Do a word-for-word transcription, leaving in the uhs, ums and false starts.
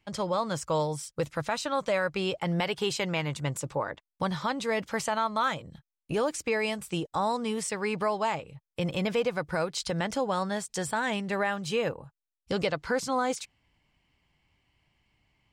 mental wellness goals with professional therapy and medication management support. one hundred percent online. You'll experience the all-new Cerebral Way, an innovative approach to mental wellness designed around you. You'll get a personalized